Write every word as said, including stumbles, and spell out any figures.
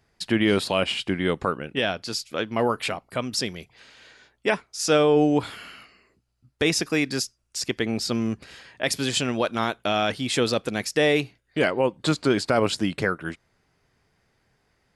Studio slash studio apartment. Yeah, just my workshop. Come see me. Yeah, so basically just skipping some exposition and whatnot. Uh, he shows up the next day. Yeah, well, just to establish the characters.